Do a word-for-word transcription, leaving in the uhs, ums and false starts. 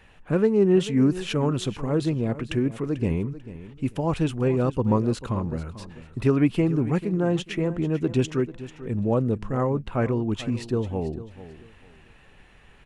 Having in his youth shown a surprising aptitude for the game, he fought his way up among his comrades until he became the recognized champion of the district and won the proud title which he still holds.